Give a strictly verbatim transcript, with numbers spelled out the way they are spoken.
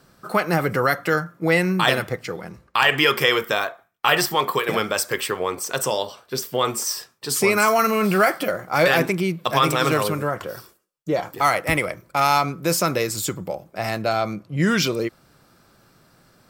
Quentin have a director win than I'd, a picture win. I'd be okay with that. I just want Quentin yeah. to win Best Picture once. That's all. Just once. Just See, once. and I want him to win director. I, I think he, I think he deserves to win director. Yeah. yeah. All right. Anyway, um, this Sunday is the Super Bowl. And um, usually